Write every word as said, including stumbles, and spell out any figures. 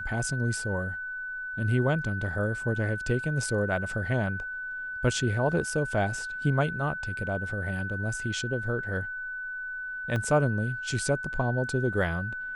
passingly sore. And he went unto her for to have taken the sword out of her hand. But she held it so fast, he might not take it out of her hand, unless he should have hurt her. And suddenly she set the pommel to the ground,